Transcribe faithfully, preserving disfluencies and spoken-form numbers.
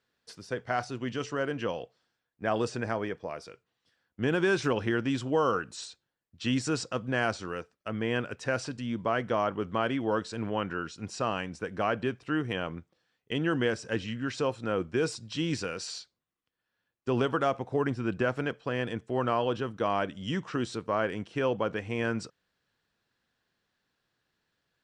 It's the same passage we just read in Joel. Now listen to how he applies it. Men of Israel, hear these words. Jesus of Nazareth, a man attested to you by God with mighty works and wonders and signs that God did through him in your midst, as you yourself know. This Jesus, delivered up according to the definite plan and foreknowledge of God, you crucified and killed by the hands